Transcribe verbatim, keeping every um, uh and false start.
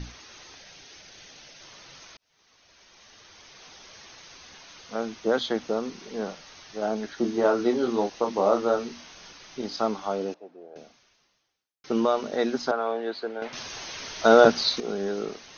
Evet, gerçekten ya, yani şu geldiğimiz nokta bazen insan hayret ediyor ya. Bundan elli sene öncesini, evet,